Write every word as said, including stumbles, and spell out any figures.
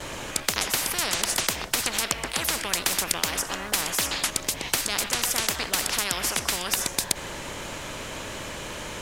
First, we can have everybody improvise on this. Now, it does sound a bit like chaos, of course.